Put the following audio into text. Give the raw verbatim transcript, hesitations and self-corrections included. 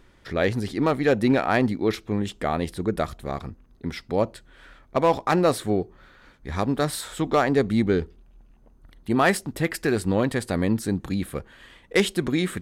schleichen sich immer wieder Dinge ein, die ursprünglich gar nicht so gedacht waren. Im Sport, aber auch anderswo. Wir haben das sogar in der Bibel. Die meisten Texte des Neuen Testaments sind Briefe. Echte Briefe,